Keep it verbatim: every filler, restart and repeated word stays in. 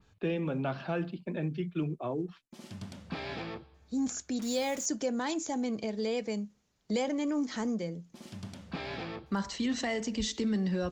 Themen nachhaltigen Entwicklung auf. Inspiriert zu gemeinsamen Erleben, Lernen und Handeln. Macht vielfältige Stimmen hörbar.